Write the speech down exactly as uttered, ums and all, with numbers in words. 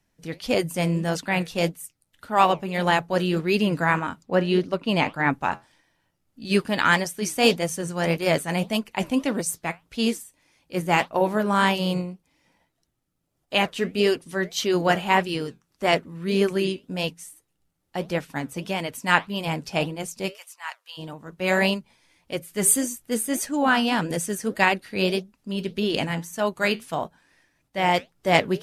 your kids, and those grandkids crawl up in your lap. What are you reading, Grandma? What are you looking at, Grandpa? You can honestly say this is what it is. And I think I think the respect piece is that overlying attribute, virtue, what have you, that really makes a difference. Again, it's not being antagonistic. It's not being overbearing. It's this is this is who I am. This is who God created me to be. And I'm so grateful that that we